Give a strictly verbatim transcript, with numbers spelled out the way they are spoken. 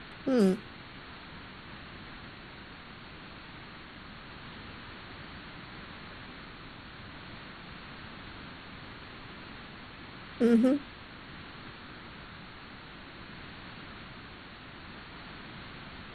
Hımm. Hı hı.